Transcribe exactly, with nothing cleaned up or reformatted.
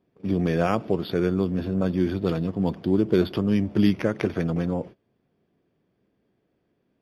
de humedad por ser en los meses más lluviosos del año como octubre, pero esto no implica que el fenómeno